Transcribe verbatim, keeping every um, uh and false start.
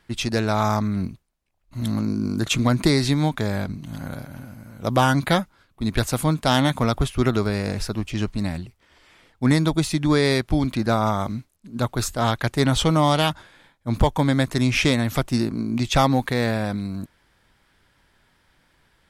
della, del cinquantesimo, che è la Banca, quindi Piazza Fontana, con la questura dove è stato ucciso Pinelli. Unendo questi due punti da, da questa catena sonora è un po' come mettere in scena, infatti diciamo che